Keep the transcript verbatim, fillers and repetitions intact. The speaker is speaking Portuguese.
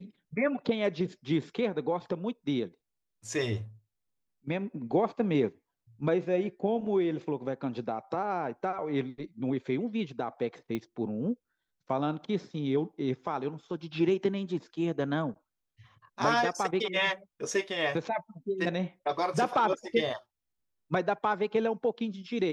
Mesmo quem é de, de esquerda gosta muito dele. Sei. Mesmo, gosta mesmo. Mas aí, como ele falou que vai candidatar e tal, ele não fez um vídeo da Apex seis por um, falando que assim, eu, ele fala, eu não sou de direita nem de esquerda, não. Mas ah, dá eu pra sei ver quem que... é, eu sei quem é. Você sabe quem é, né? Agora dá você falou assim quem é. Mas dá pra ver que ele é um pouquinho de direita.